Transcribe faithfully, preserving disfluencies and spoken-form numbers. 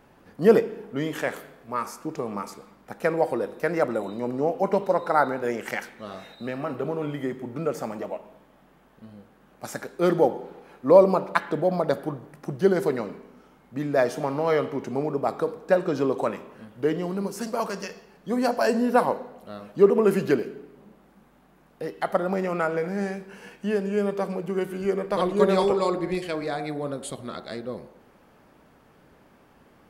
ñële lu ñuy xeex masse tout un masse la te kenn waxu leen kenn yablewul ñoom ñoo autoproclamé dañuy xeex mais man dama doon liggéey pour dundal sama njaboot parce que heure boobu loolu ma acte boobu ma def pour pour jëlee fa ñooñu billaay su ma nooyoon tuuti Mamadou Ba tel que je le connais day ñëw ne ma sëñ Babacar Dieng yow yaa bàyyi ñuy taxaw yow dama la fi jëlee et après damay ñëw naan leen yéen yéen a tax ma jóge fii yéen a taxal kon yow loolu bi muy xew yaa ngi woon ak soxna ak ay doom